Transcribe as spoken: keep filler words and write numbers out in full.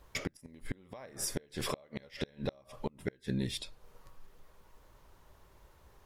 Spitzengefühl weiß, welche Fragen er stellen darf und welche nicht.